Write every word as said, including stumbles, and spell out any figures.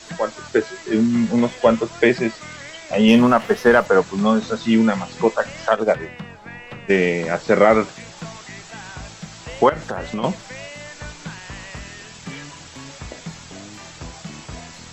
cuantos peces, un, unos cuantos peces ahí en una pecera, pero pues no es así una mascota que salga de, de a cerrar puertas, ¿no?